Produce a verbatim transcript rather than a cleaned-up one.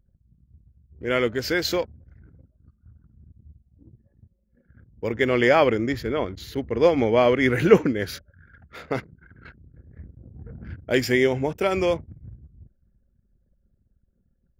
Mira lo que es eso. ¿Por qué no le abren? Dice, no, el Superdomo va a abrir el lunes. Ahí seguimos mostrando.